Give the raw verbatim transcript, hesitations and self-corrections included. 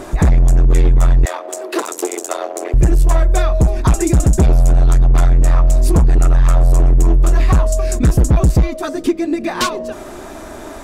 I ain't on the way right now. Cops ain't up, we finna swerve out. I be on the beach, feeling like I'm burned out. Smoking on the house, on the roof of the house. Messing around shit, tries to kick a nigga out.